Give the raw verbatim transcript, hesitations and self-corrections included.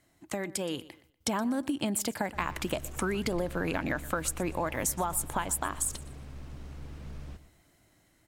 Third date. Download the Instacart app to get free delivery on your first three orders while supplies last.